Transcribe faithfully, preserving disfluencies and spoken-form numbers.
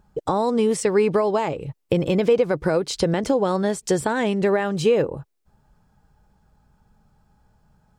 All new Cerebral Way, an innovative approach to mental wellness designed around you.